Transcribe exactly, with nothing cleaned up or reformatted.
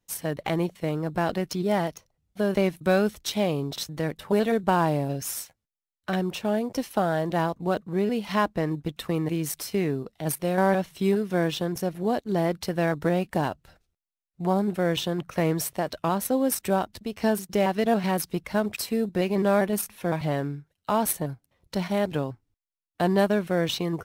said anything about it yet, though they've both changed their Twitter bios. I'm trying to find out what really happened between these two, as there are a few versions of what led to their breakup. One version claims that Asa was dropped because Davido has become too big an artist for him, Asa, to handle. Another version